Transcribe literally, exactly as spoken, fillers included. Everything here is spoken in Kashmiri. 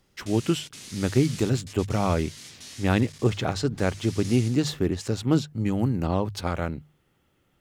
بہٕ ووتُس مےٚ گٔیۍ دلس دُبرایہ میانہِ أچھ آسہٕ درجہ بندی ہٕندس فہرستس منٛز میون ناو ژھاران۔